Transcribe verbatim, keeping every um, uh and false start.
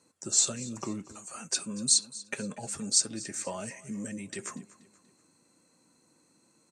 The same group of atoms can often solidify in many different